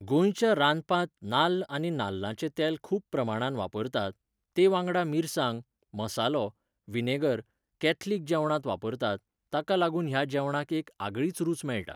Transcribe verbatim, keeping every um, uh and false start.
गोंयच्या रांदपांत नाल्ल आनी नाल्लाचें तेल खूब प्रमाणांत वापरतात, ते वांगडा मिरसांग, मसालो, विनेगर, कॅथलिक जेवणांत वापरतात, ताका लागून ह्या जेवणाक एक आगळीच रूच मेळटा.